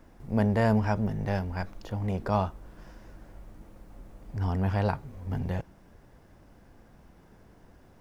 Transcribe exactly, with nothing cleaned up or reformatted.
เหมือนเดิมครับเหมือนเดิมครับช่วงนี้ก็นอนไม่ค่อยหลับเหมือนเดิม